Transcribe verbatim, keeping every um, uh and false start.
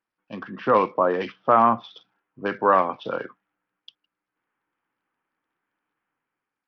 and controlled by a fast vibrato.